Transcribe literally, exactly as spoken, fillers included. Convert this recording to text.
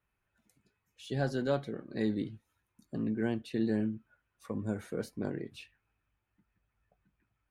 She has a daughter, Avi, and grandchildren from her first marriage.